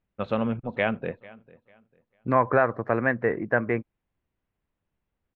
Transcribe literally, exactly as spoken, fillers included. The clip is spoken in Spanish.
No son lo mismo que antes. No, claro, totalmente. Y también